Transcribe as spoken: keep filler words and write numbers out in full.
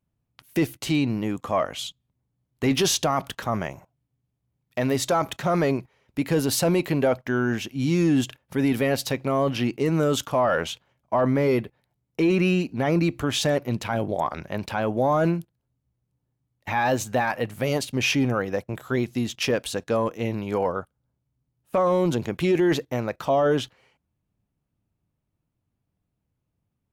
fifteen new cars. They just stopped coming. And they stopped coming because the semiconductors used for the advanced technology in those cars are made eighty, ninety percent in Taiwan. And Taiwan has that advanced machinery that can create these chips that go in your phones and computers and the cars.